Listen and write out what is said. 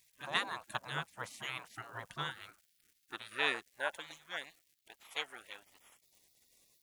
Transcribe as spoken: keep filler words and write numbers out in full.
Lennon could not refrain from replying that he heard not only one, but several houses.